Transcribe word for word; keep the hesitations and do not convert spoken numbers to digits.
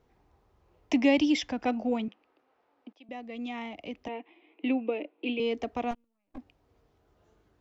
Ты горишь, как огонь. У тебя гоняя это Люба или это паранойя?